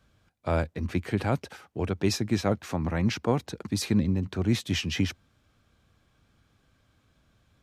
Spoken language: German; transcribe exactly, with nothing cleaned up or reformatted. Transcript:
äh, entwickelt hat. Oder besser gesagt vom Rennsport ein bisschen in den touristischen Skisport